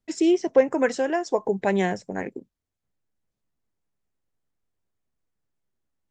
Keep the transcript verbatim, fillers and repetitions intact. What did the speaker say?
Sí, se pueden comer solas o acompañadas con algo.